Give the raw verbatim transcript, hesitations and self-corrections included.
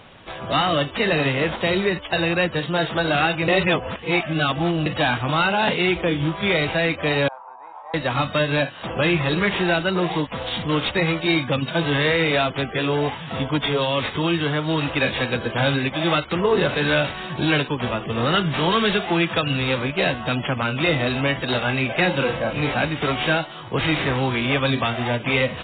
वाह अच्छे लग रहे हैं, हेयर स्टाइल भी अच्छा लग रहा है, चश्मा चश्मा लगा के रहे हो। एक नाबून हमारा एक यूपी ऐसा एक जहाँ पर भाई हेलमेट से ज्यादा लोग सो, सोचते हैं कि गमछा जो है या फिर कह लो कि कुछ और स्टोल जो है वो उनकी रक्षा करते हैं। चाहे लड़कियों की बात कर लो या फिर लड़कों की बात कर लो, है ना, दोनों में से कोई कम नहीं है भाई। क्या गमछा बांध लिया, हेलमेट लगाने की क्या जरूरत है, अपनी सारी सुरक्षा उसी से हो गई, ये वाली बात हो जाती है।